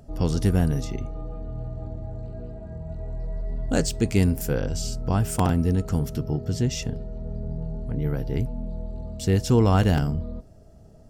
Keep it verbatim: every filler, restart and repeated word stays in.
positive energy. Let's begin first by finding a comfortable position. When you're ready, sit or lie down